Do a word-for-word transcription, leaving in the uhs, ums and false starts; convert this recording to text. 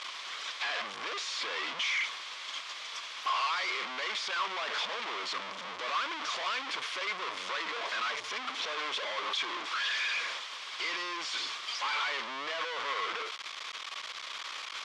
At this stage, I, it may sound like homerism, but I'm inclined to favor Vrabel, and I think players are too. It is, I, I have never heard